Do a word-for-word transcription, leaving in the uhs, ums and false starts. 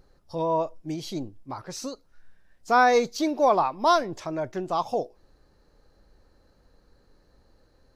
和迷信马克思，在经过了漫长的挣扎后，